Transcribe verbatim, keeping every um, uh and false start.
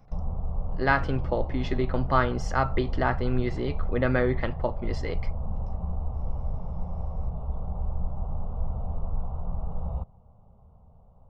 Latin pop usually combines upbeat Latin music with American pop music.